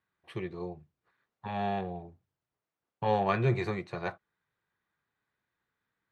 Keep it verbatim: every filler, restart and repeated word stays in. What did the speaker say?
목소리도. 어. 어 완전 개성 있잖아요.